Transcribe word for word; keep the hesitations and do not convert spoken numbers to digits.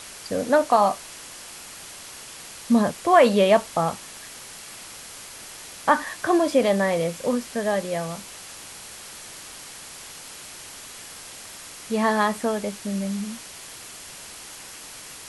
そう、なんか、まあ、とはいえ、やっぱ、あ、かもしれないです。オーストラリアは。いやー、そうですね。